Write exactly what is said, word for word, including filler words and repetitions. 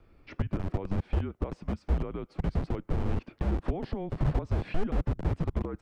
Später in Phase vier, das wissen wir leider zu diesem Zeitpunkt nicht. Vorschau für Phase vier hatte derzeit bereits